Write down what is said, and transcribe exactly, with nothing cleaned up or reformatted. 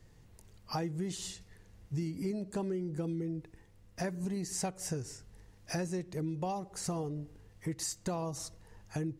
I wish the incoming government every success as it embarks on its task and